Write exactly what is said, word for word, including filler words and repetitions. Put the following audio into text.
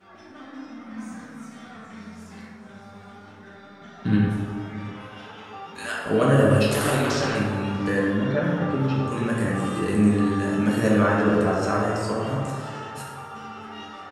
امم وانا لو هشتغل مثلا بالمكنه اكيد مش هتكون المكنه دي، لان المكنه اللي معايا دلوقتي عزيزه عليا الصراحه.